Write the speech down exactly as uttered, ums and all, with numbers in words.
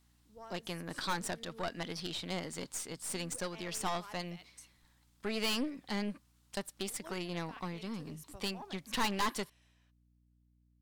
like in the concept of what meditation is. It's it's sitting still with yourself and breathing, and that's basically, you know, all you're doing. And think, you're trying not to